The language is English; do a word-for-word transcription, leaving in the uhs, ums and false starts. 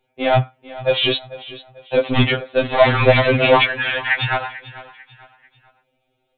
Yeah, yeah, that's just, that's just, that's nature. That's all that happens in nature.